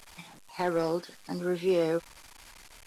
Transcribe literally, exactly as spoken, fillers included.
herald and review